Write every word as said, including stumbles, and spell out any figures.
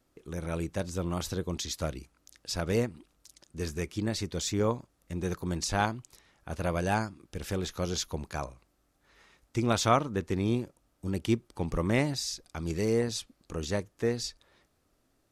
les realitats del nostre consistori. Saber des de quina situació hem de començar a treballar per fer les coses com cal. Tinc la sort de tenir un equip compromès, amb idees, projectes